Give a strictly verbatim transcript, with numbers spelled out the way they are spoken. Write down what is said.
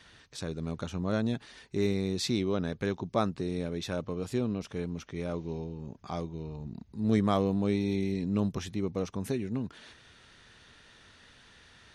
que saiu tamén o caso de Moraña. Eh, sí, bueno, é preocupante a baixada da población, nos creemos que é algo algo moi malo, moi non positivo para os concellos, non?